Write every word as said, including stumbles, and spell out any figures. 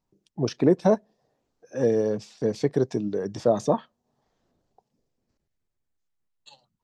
مشكلتها آآ في فكرة ال الدفاع صح؟